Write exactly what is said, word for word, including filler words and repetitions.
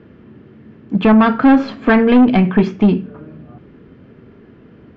Jamarcus, Franklin and Cristy.